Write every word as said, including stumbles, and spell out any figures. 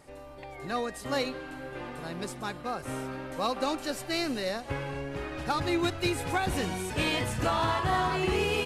I know it's late, but I missed my bus. Well, don't just stand there. Help me with these presents. It's gonna be